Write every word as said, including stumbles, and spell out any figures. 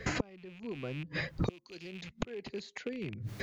find a woman who could interpret his dream.